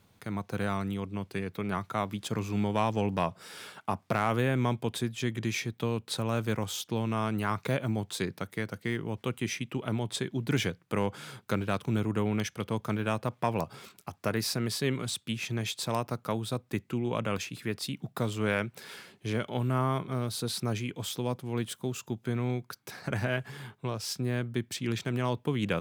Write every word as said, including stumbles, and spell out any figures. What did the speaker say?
materiální hodnoty, je to nějaká víc rozumová volba. A právě mám pocit, že když je to celé vyrostlo na nějaké emoci, tak je taky o to těžší tu emoci udržet pro kandidátku Nerudovou než pro toho kandidáta Pavla. A tady se myslím spíš než celá ta kauza titulu a dalších věcí ukazuje, že ona se snaží oslovat voličskou skupinu, které vlastně by příliš neměla odpovídat.